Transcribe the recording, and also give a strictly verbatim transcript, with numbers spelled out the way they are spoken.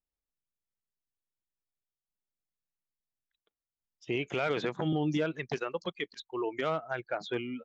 Sí, claro, ese fue un mundial, empezando porque pues, Colombia alcanzó el,